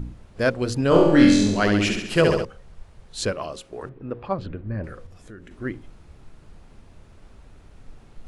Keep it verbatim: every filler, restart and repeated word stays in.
That was no reason why you should kill him, said Osborn in the positive manner of the third degree.